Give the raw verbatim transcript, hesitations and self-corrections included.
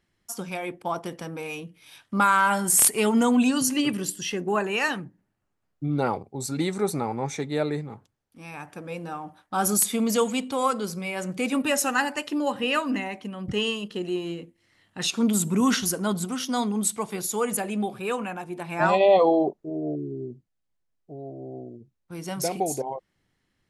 do Harry Potter também, mas eu não li os livros. Tu chegou a ler? Não, os livros não, não cheguei a ler, não. É, também não. Mas os filmes eu vi todos mesmo. Teve um personagem até que morreu, né? Que não tem aquele. Acho que um dos bruxos. Não, dos bruxos não, um dos professores ali morreu, né? Na vida real. É, o, o, o Pois é, não esqueci. Dumbledore.